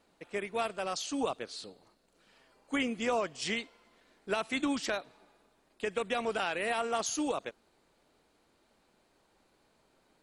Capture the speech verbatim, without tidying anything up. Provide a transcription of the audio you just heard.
e che riguarda la sua persona. Quindi oggi la fiducia che dobbiamo dare è alla sua persona.